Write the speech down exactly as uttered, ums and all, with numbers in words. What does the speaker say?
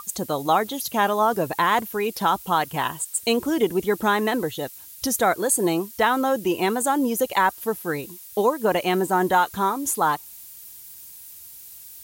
to the largest catalog of ad-free top podcasts included with your Prime membership. To start listening, download the Amazon Music app for free or go to amazon dot com slash